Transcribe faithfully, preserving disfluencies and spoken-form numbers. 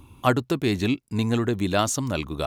അടുത്ത പേജിൽ നിങ്ങളുടെ വിലാസം നൽകുക.